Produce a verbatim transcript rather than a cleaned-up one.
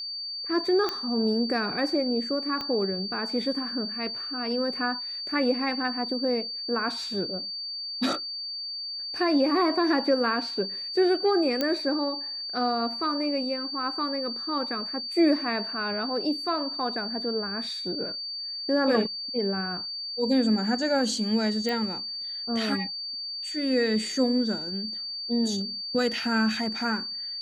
他真的好敏感，而且你说他吼人吧，其实他很害怕，因为他他一害怕他就会拉屎。他一害怕他就拉屎，就是过年的时候，呃，放那个烟花，放那个炮仗，他巨害怕，然后一放炮仗他就拉屎，就在冷对，气里拉。我跟你说嘛，他这个行为是这样的，他嗯去凶人是因嗯为他害怕，